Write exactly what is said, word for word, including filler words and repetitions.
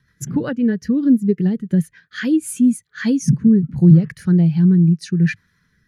Als Koordinatorin, sie begleitet das High Seas High School Projekt von der Hermann-Lietz-Schule